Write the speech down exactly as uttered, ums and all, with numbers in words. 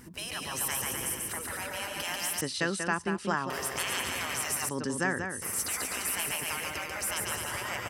Beatable segments from premium gifts to show-stopping flowers and irresistible desserts.